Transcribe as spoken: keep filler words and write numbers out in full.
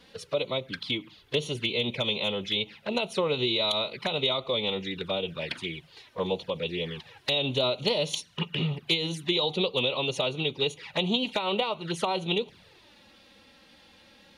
but it might be cute. This is the incoming energy, and that's sort of the uh, kind of the outgoing energy divided by T, or multiplied by D, I mean. And uh, this is the ultimate limit on the size of a nucleus, and he found out that the size of a nucleus